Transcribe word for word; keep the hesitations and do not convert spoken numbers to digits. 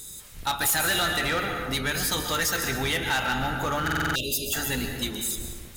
A pesar de lo anterior, diversos autores atribuyen a Ramón Corona los hechos delictivos.